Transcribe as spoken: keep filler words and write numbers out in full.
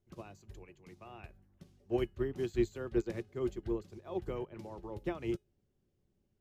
class of twenty twenty-five. Boyd previously served as a head coach at Williston Elko and Marlboro County,